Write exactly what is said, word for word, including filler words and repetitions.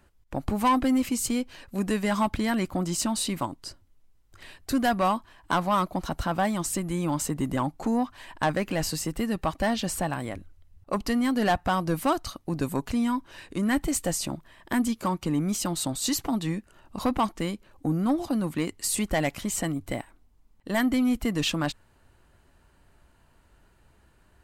Pour pouvoir en bénéficier, vous devez remplir les conditions suivantes. Tout d'abord, avoir un contrat de travail en C D I ou en C D D en cours avec la société de portage salarial. Obtenir de la part de votre ou de vos clients une attestation indiquant que les missions sont suspendues, reportées ou non renouvelées suite à la crise sanitaire. L'indemnité de chômage